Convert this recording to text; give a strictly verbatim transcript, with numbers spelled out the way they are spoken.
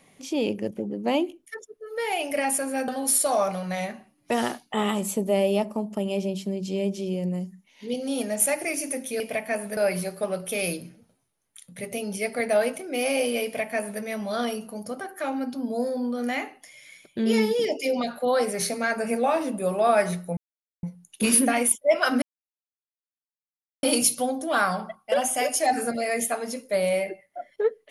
Diga, tudo bem? Bem, graças a Deus no sono, né? Ah, ah, isso daí acompanha a gente no dia a dia, né? Menina, você acredita que eu ir pra casa de hoje eu coloquei? Eu pretendia acordar oito e meia, ir pra casa da minha mãe com toda a calma do mundo, né? E Hum. aí eu tenho uma coisa chamada relógio biológico que está extremamente pontual. Era sete horas da manhã, eu estava de pé,